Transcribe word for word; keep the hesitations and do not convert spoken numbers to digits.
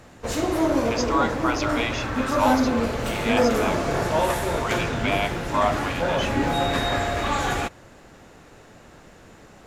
Historic preservation is also a key aspect of bringing back Broadway initiative.